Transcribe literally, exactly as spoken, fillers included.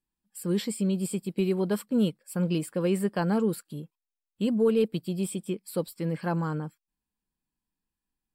свыше семидесяти переводов книг с английского языка на русский и более пятидесяти собственных романов.